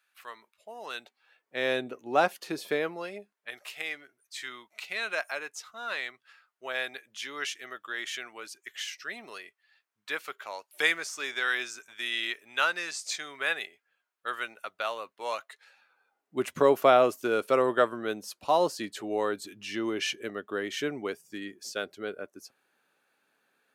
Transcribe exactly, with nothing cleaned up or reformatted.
from Poland and left his family and came to Canada at a time when Jewish immigration was extremely difficult. Famously, there is the None is Too Many, Irvin Abella book, which profiles the federal government's policy towards Jewish immigration with the sentiment at the time.